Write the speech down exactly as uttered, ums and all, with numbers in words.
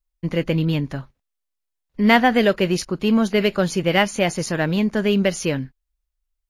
Entretenimiento. Nada de lo que discutimos debe considerarse asesoramiento de inversión.